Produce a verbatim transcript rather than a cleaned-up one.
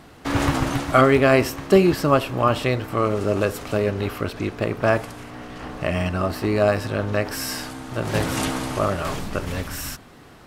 Alright guys, thank you so much for watching for the Let's Play on Need for Speed Payback, and I'll see you guys in the next, the next, I don't know, the next